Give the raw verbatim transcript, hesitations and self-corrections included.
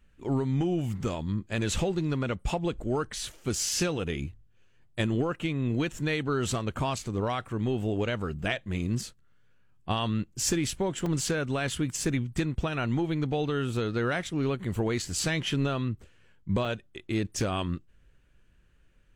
removed them and is holding them at a public works facility and working with neighbors on the cost of the rock removal, whatever that means. Um, city spokeswoman said last week the city didn't plan on moving the boulders. Uh, they were actually looking for ways to sanction them, but it um,